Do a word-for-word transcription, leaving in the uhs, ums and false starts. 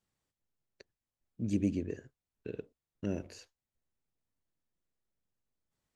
gibi gibi. Ee, Evet.